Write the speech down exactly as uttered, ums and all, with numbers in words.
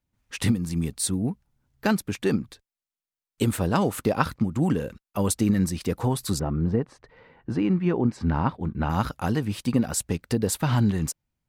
Stimmen Sie mir zu? Ganz bestimmt. Im Verlauf der acht Module, aus denen sich der Kurs zusammensetzt, sehen wir uns nach und nach alle wichtigen Aspekte des Verhandelns